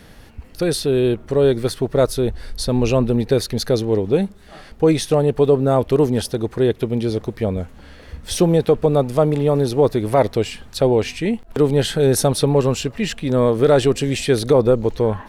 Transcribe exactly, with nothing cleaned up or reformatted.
To jest projekt we współpracy z samorządem litewskim z Kazłorudy. Po ich stronie podobne auto również z tego projektu będzie zakupione. W sumie to ponad dwa miliony złotych wartość całości. Również sam samorząd Szypliszki no, wyraził oczywiście zgodę, bo to